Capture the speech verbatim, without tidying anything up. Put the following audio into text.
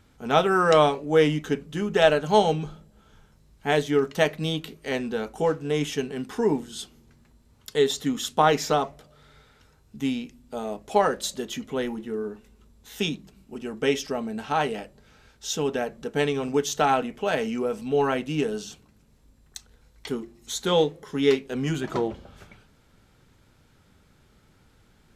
Another uh, way you could do that at home, as your technique and uh, coordination improves, is to spice up the uh, parts that you play with your feet, with your bass drum and hi-hat, so that depending on which style you play, you have more ideas to still create a musical